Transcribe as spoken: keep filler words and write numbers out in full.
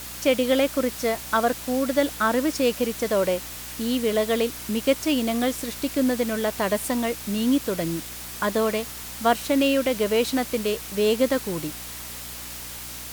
ചെടികളെക്കുറിച്ച് അവർ കൂടുതൽ അറിവ് ശേഖരിച്ചതോടെ ഈ വിളകളിൽ മികച്ച ഇനങ്ങൾ സൃഷ്ടിക്കുന്നതിനുള്ള തടസ്സങ്ങൾ നീങ്ങിത്തുടങ്ങി. അതോടെ വർഷനെയുടെ ഗവേഷണത്തിന്റെ വേഗത കൂടി.